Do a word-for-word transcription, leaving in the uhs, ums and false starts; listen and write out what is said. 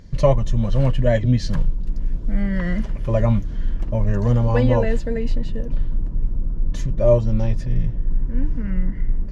I'm talking too much. I want you to ask me something. Mm. I feel like I'm over here running my mouth. When your last relationship? two thousand nineteen. Mm-hmm.